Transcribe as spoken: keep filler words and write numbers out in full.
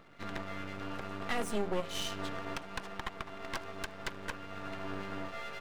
As you wish.